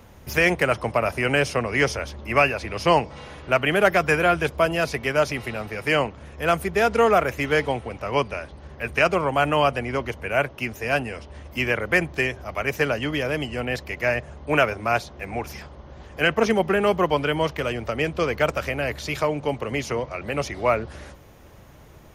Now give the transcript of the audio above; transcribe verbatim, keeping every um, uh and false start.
Dicen que las comparaciones son odiosas, y vaya si lo son. La primera catedral de España se queda sin financiación. El anfiteatro la recibe con cuentagotas. El Teatro Romano ha tenido que esperar quince años. Y de repente aparece la lluvia de millones que cae una vez más en Murcia. En el próximo pleno propondremos que el Ayuntamiento de Cartagena exija un compromiso, al menos igual,